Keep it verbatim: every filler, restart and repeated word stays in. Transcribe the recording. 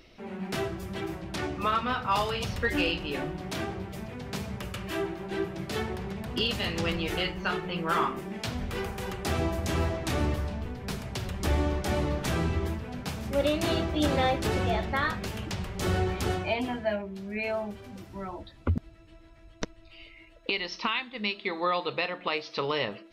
Mama always forgave you, even when you did something wrong. Wouldn't it be nice to get that in the real world? It is time to make your world a better place to live.